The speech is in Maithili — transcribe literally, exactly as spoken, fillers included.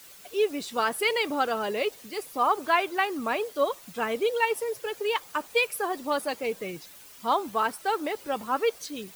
ई विश्वासे नहि भऽ रहल अछि जे सब गाइडलाइन मानितो ड्राइविंग लाइसेंस प्रक्रिया एतेक सहज भऽ सकैत अछि। हम वास्तवमे प्रभावित छी।